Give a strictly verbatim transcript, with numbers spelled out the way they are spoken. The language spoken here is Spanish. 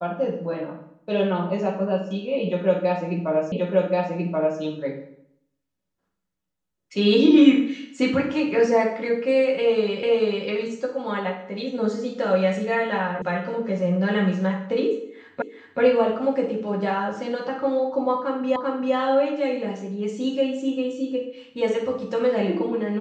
partes, bueno, pero no, esa cosa sigue y yo creo que va a seguir para siempre, yo creo que va a seguir para siempre. Sí, sí, porque, o sea, creo que eh, eh, he visto como a la actriz, no sé si todavía siga la, igual como que siendo la misma actriz, pero igual como que tipo ya se nota como, como ha cambiado, cambiado ella y la serie sigue y sigue y sigue. Y hace poquito me salió como una